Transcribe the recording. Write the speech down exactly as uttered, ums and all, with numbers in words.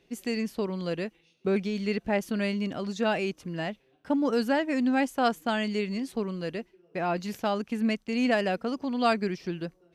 Polislerin sorunları, bölge illeri personelinin alacağı eğitimler, kamu, özel ve üniversite hastanelerinin sorunları ve acil sağlık hizmetleriyle alakalı konular görüşüldü.